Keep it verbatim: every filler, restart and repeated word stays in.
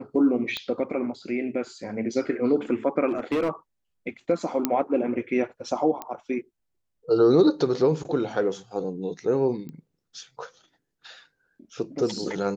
كله مش الدكاترة المصريين بس، يعني بالذات الهنود في الفترة الأخيرة اكتسحوا المعادلة الأمريكية، اكتسحوها حرفيا. الهنود انت بتلاقيهم في كل حاجة، سبحان الله، تلاقيهم في الطب وفي بالظبط. الهندسة